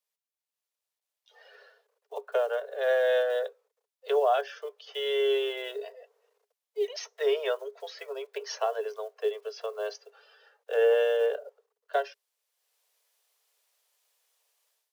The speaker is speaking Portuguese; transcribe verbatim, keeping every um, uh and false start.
Pô, cara, é, eu acho que eles têm, eu não consigo nem pensar neles não terem, pra ser honesto. É,